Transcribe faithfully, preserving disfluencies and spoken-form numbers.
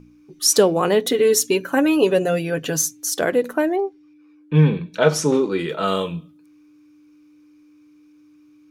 still wanted to do speed climbing even though you had just started climbing? Mm, absolutely. Um